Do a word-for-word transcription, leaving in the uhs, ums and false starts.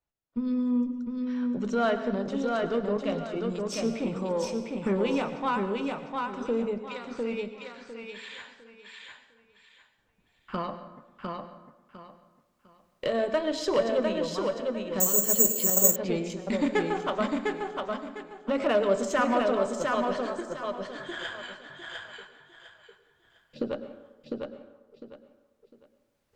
嗯，我不知道，可能就是土豆给我感觉，你切片以后很容易氧化，很容易氧化，它会有点变，会有点变黑。好，好，好，好。呃，但是是我这个理由吗？是我这个理由吗？还是他是有其他的原因？好吧，好吧。那看来我是瞎猫撞，我是瞎猫撞死耗子。是的，是的，是的。